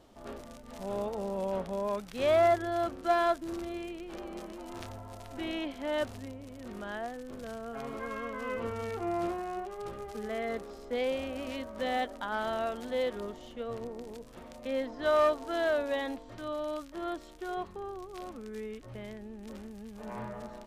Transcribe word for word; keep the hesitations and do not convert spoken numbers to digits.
Forget about me, be happy, my love. Let's say that our little show is over and so the story ends.